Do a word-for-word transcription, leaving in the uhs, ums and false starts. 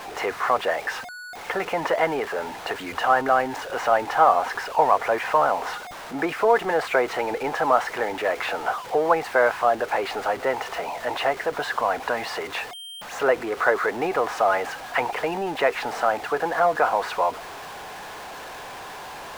Active projects. Click into any of them to view timelines, assign tasks, or upload files. Before administrating an intramuscular injection, always verify the patient's identity and check the prescribed dosage. Select the appropriate needle size and clean the injection site with an alcohol swab.